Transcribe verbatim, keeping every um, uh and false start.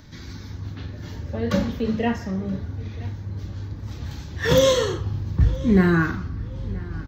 Por eso el filtrazo, mira. Nah.